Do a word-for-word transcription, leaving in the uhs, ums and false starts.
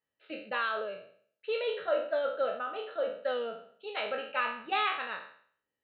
สิบดาวเลยพี่ไม่เคยเจอเกิดมาไม่เคยเจอที่ไหนบริการแย่ขนาด